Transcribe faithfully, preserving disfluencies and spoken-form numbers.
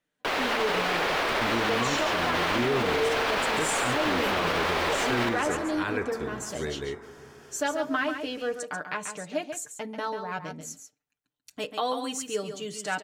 Attitudes, really. Some of my favorites are Esther Hicks and Mel Robbins. I always feel juiced up